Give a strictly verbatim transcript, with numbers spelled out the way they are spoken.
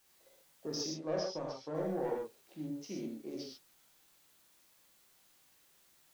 The C plus plus framework Qt is